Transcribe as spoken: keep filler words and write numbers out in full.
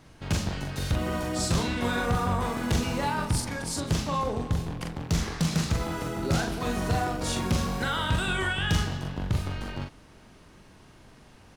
Somewhere on the outskirts of hope, life without you not